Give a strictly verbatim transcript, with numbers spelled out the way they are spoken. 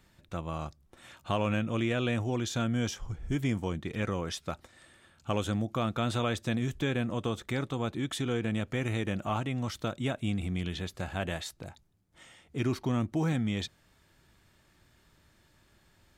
tavaa. Halonen oli jälleen huolissaan myös hyvinvointieroista. Halosen mukaan kansalaisten yhteydenotot kertovat yksilöiden ja perheiden ahdingosta ja inhimillisestä hädästä. Eduskunnan puhemies